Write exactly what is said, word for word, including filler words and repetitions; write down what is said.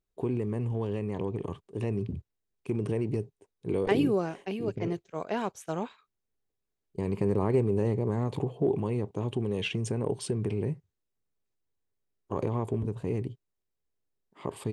كل من هو غني على وجه الأرض، غني، كلمة غني بجد، اللي هو إيه ايوه ايوه، اللي كان. كانت رائعة بصراحة. يعني كان العجمي ده يا جماعة تروحوا المية بتاعته من عشرين سنة، أقسم بالله رائعة فوق ما تتخيلي، حرفيا.